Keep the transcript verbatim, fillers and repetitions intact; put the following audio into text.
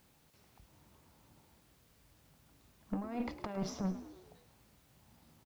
майк тайсон